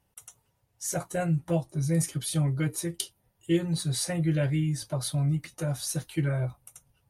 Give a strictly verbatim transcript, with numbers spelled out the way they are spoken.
Certaines portent des inscriptions gothiques et une se singularise par son épitaphe circulaire.